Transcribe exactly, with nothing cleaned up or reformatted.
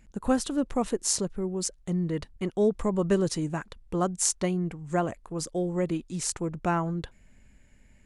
The quest of the prophet's slipper was ended. In all probability that blood-stained relic was already eastward bound.